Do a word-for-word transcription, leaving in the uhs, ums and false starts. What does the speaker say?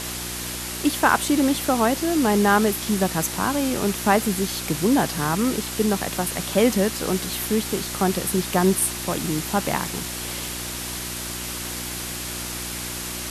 Ich verabschiede mich für heute. Mein Name ist Lisa Kaspari und falls Sie sich gewundert haben, ich bin noch etwas erkältet und ich fürchte, ich konnte es nicht ganz vor Ihnen verbergen.